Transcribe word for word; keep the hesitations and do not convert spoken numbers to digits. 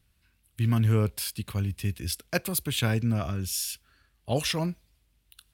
Wie man hört, die Qualität ist etwas bescheidener als auch schon.